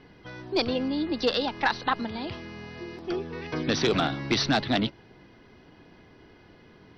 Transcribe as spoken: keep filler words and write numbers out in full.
អ្នកនាងនេះនិយាយអីអាក្រក់ស្ដាប់ម្លេះអ្នកសឿមណាវាស្នាថ្ងៃនេះ